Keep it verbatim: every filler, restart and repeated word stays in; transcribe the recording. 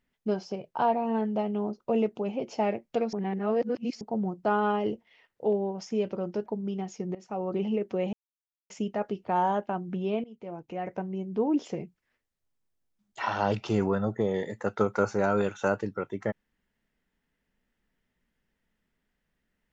no sé, arándanos, o le puedes echar trozos de banana o listo como tal, o si de pronto en combinación de sabores le puedes cita picada también y te va a quedar también dulce. Ay, qué bueno que esta torta sea versátil prácticamente.